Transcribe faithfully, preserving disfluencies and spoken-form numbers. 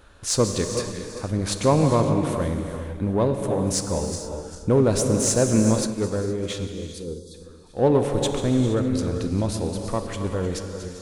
Subject, having a strong bodily frame and well-formed skull, no less than seven muscular variations were observed, all of which plainly represented muscles proper to the various